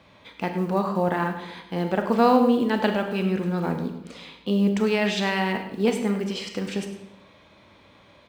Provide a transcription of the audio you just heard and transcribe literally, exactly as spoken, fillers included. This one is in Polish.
jakbym była chora. Brakowało mi i nadal brakuje mi równowagi. I czuję, że jestem gdzieś w tym wszystkim